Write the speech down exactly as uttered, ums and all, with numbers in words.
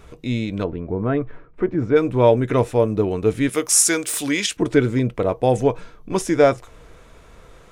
e, na língua-mãe, foi dizendo ao microfone da Onda Viva que se sente feliz por ter vindo para a Póvoa, uma cidade